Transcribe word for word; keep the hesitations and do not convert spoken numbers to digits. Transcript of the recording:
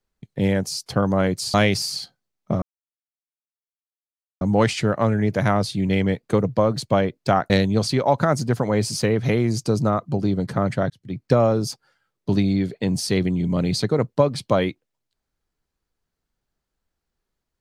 ants, termites, mice, uh, moisture underneath the house, you name it. Go to bugsbite dot com and you'll see all kinds of different ways to save. Hayes does not believe in contracts, but he does believe in saving you money. So go to bugsbite